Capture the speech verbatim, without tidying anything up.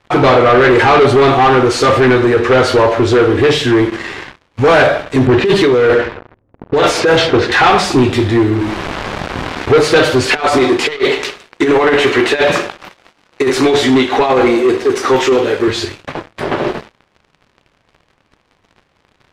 about it already. How does one honor the suffering of the oppressed while preserving history? But in particular, what steps does Taos need to do? What steps does Taos need to take in order to protect its most unique quality, its, its cultural diversity?